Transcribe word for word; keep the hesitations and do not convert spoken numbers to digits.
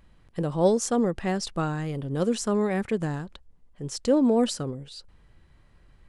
And a whole summer passed by, and another summer after that, and still more summers.